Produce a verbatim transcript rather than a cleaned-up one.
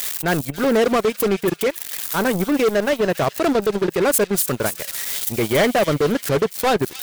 நான் இவ்வளவு நேரமா வெயிட் பண்ணிட்டு இருக்கேன். ஆனா இவங்க என்னன்னா எனக்கு அப்புறம் வந்தவங்களுக்கு எல்லாம் சர்வீஸ் பண்றாங்க. இங்க ஏண்டா வந்தோன்னு கடுப்பாகுது.